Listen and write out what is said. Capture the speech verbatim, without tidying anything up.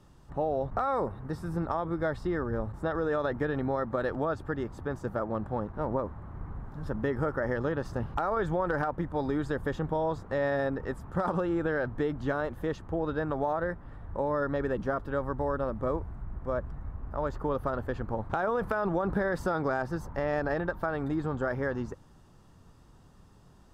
pole. Oh, this is an Abu Garcia reel. It's not really all that good anymore, but it was pretty expensive at one point. Oh, whoa. That's a big hook right here. Look at this thing. I always wonder how people lose their fishing poles, and it's probably either a big giant fish pulled it in the water, or maybe they dropped it overboard on a boat, but always cool to find a fishing pole. I only found one pair of sunglasses, and I ended up finding these ones right here. These